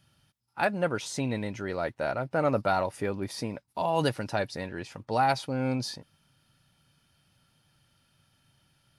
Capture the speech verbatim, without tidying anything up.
I've never seen an injury like that. I've been on the battlefield. We've seen all different types of injuries, from blast wounds,